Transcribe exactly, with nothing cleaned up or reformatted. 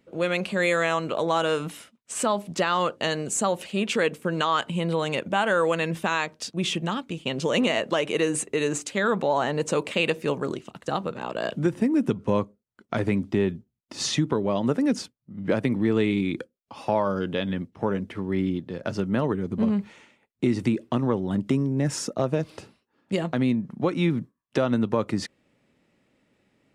Women carry around a lot of self-doubt and self-hatred for not handling it better, when in fact we should not be handling it. Like, it is it is terrible, and it's okay to feel really fucked up about it. The thing that the book, I think, did super well, and the thing that's, I think, really hard and important to read as a male reader of the book, mm-hmm. is the unrelentingness of it. Yeah. I mean, what you've done in the book is